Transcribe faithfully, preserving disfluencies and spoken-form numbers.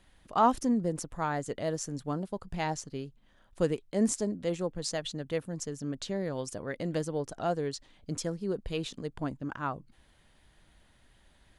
I've often been surprised at Edison's wonderful capacity for the instant visual perception of differences in materials that were invisible to others until he would patiently point them out.